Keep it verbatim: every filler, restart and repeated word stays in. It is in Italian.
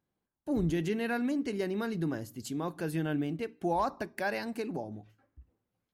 Punge generalmente gli animali domestici, ma occasionalmente può attaccare anche l'uomo.